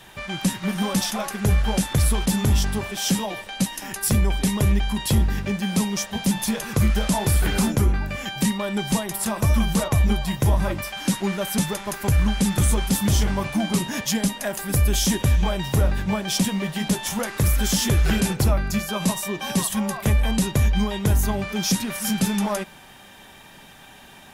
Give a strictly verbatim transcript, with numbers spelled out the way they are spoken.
Mit nur ein Schlag in den Bauch, ich sollte nicht, doch ich rauch. Zieh noch immer Nikotin in die Lunge, spuckt den Teer wieder aus wie Kugeln. Wie meine Rhymes, hart, du rap nur die Wahrheit und lass den Rapper verbluten, du solltest mich immer googeln. J M F ist der Shit, mein Rap, meine Stimme, jeder Track ist der Shit. Jeden Tag dieser Hustle, es findet kein Ende, nur ein Messer und ein Stift sind in mein